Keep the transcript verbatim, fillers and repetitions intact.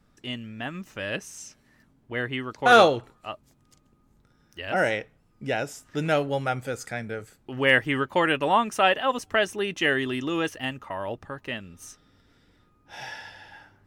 in Memphis, where he recorded. Oh, uh, yes. All right. Yes, the No Will Memphis kind of. Where he recorded alongside Elvis Presley, Jerry Lee Lewis, and Carl Perkins.